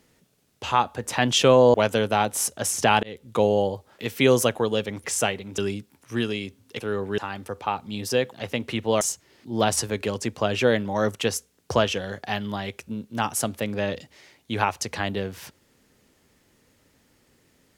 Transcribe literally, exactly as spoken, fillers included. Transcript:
pop potential, whether that's a static goal. It feels like we're living exciting, really, really through a real time for pop music. I think people are less of a guilty pleasure and more of just pleasure, and like not something that you have to kind of